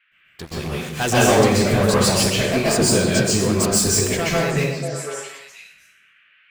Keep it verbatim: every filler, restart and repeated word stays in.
As always, of course, check episodes at specific tracking.